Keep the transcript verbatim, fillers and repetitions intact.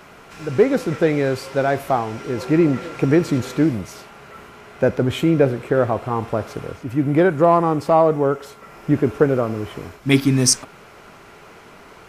The biggest thing is that I've found is getting convincing students that the machine doesn't care how complex it is. If you can get it drawn on SolidWorks, you can print it on the machine. Making this